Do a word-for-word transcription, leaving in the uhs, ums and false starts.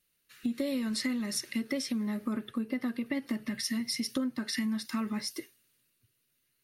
Idee on selles, et esimene kord, kui kedagi petetakse, siis tuntakse ennast halvasti.